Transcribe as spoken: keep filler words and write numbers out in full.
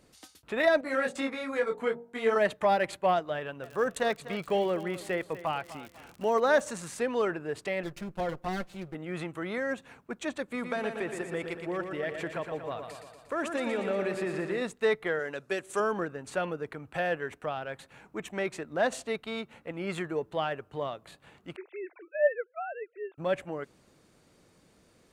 Today on B R S T V, we have a quick B R S product spotlight on the Vertex V-Cola Resafe Epoxy. More or less, this is similar to the standard two-part epoxy you've been using for years, with just a few benefits that make it worth the extra couple bucks. First thing you'll notice is it is thicker and a bit firmer than some of the competitors' products, which makes it less sticky and easier to apply to plugs. You can see the competitor product is much more